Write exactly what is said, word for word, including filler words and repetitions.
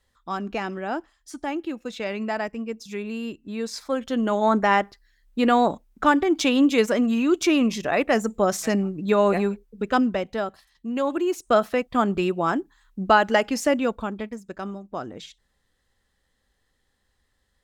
on camera. So thank you for sharing that. I think it's really useful to know that, you know, content changes and you change, right? As a person, you're, yeah. you become better. Nobody is perfect on day one, but like you said, your content has become more polished.